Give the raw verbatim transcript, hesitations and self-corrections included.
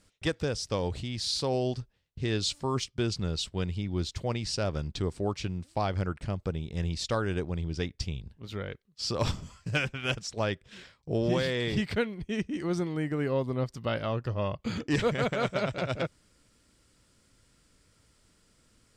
Get this, though. He sold his first business when he was twenty-seven to a Fortune five hundred company, and he started it when he was eighteen. That's right. So that's like way... He, he couldn't... He, he wasn't legally old enough to buy alcohol. Yeah.